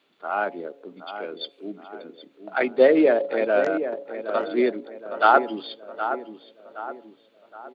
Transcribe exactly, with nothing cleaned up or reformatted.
políticas públicas. A ideia era trazer dados, dados, dados